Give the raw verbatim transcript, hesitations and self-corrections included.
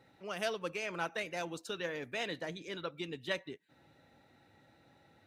one hell of a game, and I think that was to their advantage that he ended up getting ejected.